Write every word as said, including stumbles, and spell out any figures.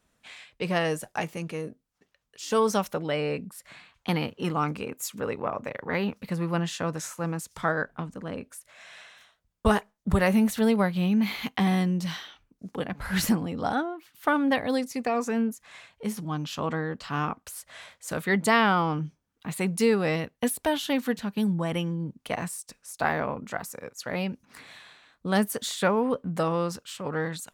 because I think it shows off the legs and it elongates really well there, right? Because we want to show the slimmest part of the legs. But what I think is really working and what I personally love from the early two thousands is one shoulder tops. So if you're down, I say do it, especially if we're talking wedding guest style dresses, right? Let's show those shoulders